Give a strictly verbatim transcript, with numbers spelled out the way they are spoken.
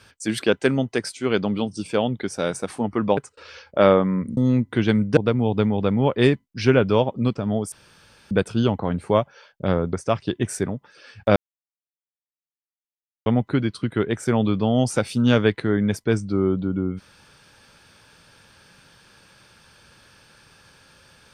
C'est juste qu'il y a tellement de textures et d'ambiances différentes que ça, ça fout un peu le bordel. Euh, que j'aime d'amour, d'amour, d'amour, et je l'adore, notamment aussi la batterie, encore une fois, euh, de Star qui est excellent. Euh, vraiment que des trucs excellents dedans. Ça finit avec une espèce de... de, de...